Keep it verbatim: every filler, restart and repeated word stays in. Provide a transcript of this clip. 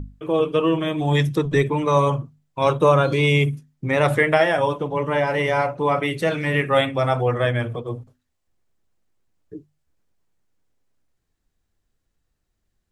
को जरूर मैं मूवीज तो देखूंगा। और और तो और अभी मेरा फ्रेंड आया, वो तो बोल रहा है अरे यार तू अभी चल मेरी ड्राइंग बना, बोल रहा है मेरे को तो।